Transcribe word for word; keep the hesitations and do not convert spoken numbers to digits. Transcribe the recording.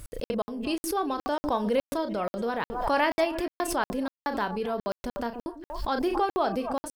ଏବଂ ବିଶ୍ୱ ମତ କଂଗ୍ରେସ ଦଳ ଦ୍ୱାରା କରାଯାଇଥିବା ସ୍ୱାଧୀନତା ଦାବିର ବୈଧତାକୁ ଅଧିକରୁ ଅଧିକ